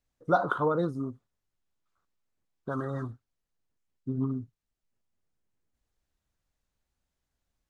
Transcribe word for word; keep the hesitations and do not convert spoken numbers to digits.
لا، الخوارزمي. تمام. مم.